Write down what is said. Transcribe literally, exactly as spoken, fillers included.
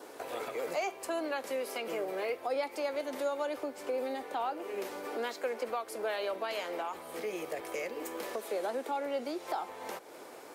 etthundratusen kronor. Och Hjärte, jag vet att du har varit sjukskriven ett tag. När ska du tillbaka och börja jobba igen då? Fredag kväll. På fredag. Hur tar du det dit då?